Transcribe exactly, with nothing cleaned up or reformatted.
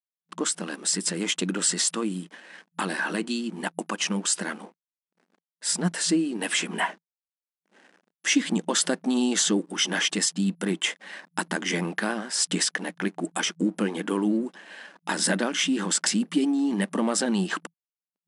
kostelem sice ještě kdosi stojí, ale hledí na opačnou stranu. Snad si ji nevšimne. Všichni ostatní jsou už naštěstí pryč a tak ženka stiskne kliku až úplně dolů a za dalšího skřípění nepromazaných